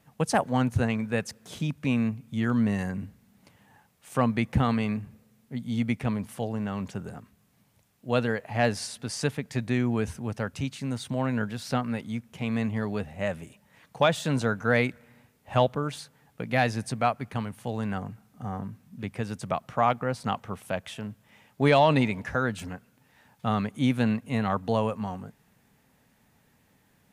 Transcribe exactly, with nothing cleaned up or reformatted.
What's that one thing that's keeping your men from becoming, you becoming fully known to them? Whether it has specific to do with, with our teaching this morning or just something that you came in here with heavy. Questions are great helpers, but guys, it's about becoming fully known um, because it's about progress, not perfection. We all need encouragement, um, even in our blow-it moment.